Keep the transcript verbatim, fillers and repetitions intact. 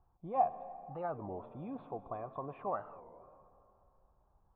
Yet, they are the most useful plants on the shore.